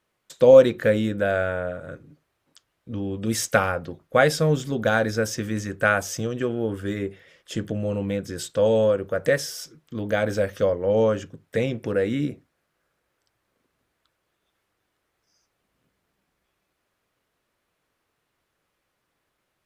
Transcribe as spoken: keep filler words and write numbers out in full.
histórica aí da, do, do estado, quais são os lugares a se visitar assim, onde eu vou ver tipo monumentos históricos, até s- lugares arqueológicos, tem por aí?